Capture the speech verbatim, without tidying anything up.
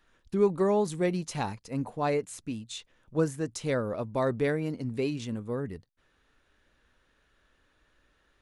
Through a girl's ready tact and quiet speech was the terror of barbarian invasion averted.